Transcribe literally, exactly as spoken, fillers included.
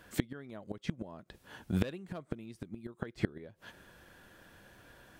figuring out what you want, vetting companies that meet your criteria,